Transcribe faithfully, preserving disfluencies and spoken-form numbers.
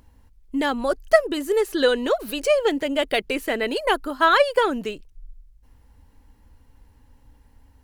నా మొత్తం బిజినెస్ లోన్ను విజయవంతంగా కట్టేసానని నాకు హాయిగా ఉంది.